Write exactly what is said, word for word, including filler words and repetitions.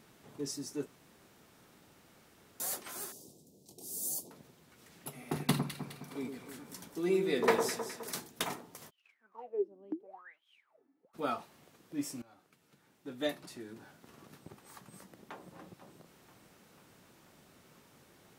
This is the and we believe it is. Well, at least in the, the vent tube.